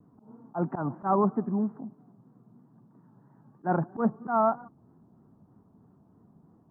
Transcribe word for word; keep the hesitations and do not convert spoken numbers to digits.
alcanzado este triunfo? La respuesta